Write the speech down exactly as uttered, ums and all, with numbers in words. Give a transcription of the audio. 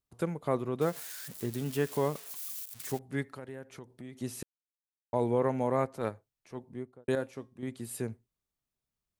Baktım kadroda Edin Dzeko çok büyük kariyer, çok büyük isim. Alvaro Morata çok büyük kariyer, çok büyük isim.